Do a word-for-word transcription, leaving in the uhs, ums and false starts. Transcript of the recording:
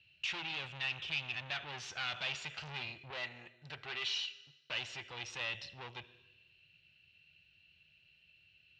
Treaty of Nanking, and that was uh, basically when the British basically said, well, the